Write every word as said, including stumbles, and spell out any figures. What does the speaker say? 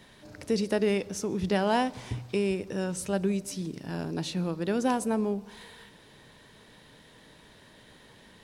kteří tady jsou už déle, i sledující našeho videozáznamu.